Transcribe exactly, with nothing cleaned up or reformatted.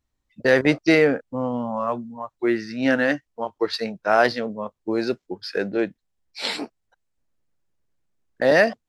Deve ter um, alguma coisinha, né? Uma porcentagem, alguma coisa, pô, você é doido. É?